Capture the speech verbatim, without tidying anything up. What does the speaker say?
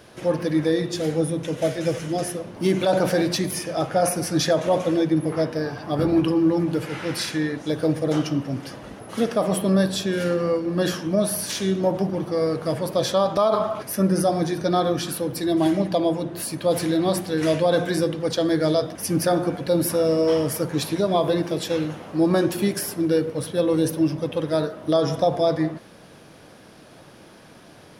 Porterii de aici au văzut o partidă frumoasă. Ei pleacă fericiți acasă, sunt și aproape. Noi, din păcate, avem un drum lung de făcut și plecăm fără niciun punct. Cred că a fost un meci, un meci frumos și mă bucur că, că a fost așa, dar sunt dezamăgit că n-am reușit să obținem mai mult. Am avut situațiile noastre, la doua repriză după ce am egalat, simțeam că putem să, să câștigăm. A venit acel moment fix unde Pospielov este un jucător care l-a ajutat pe Adi.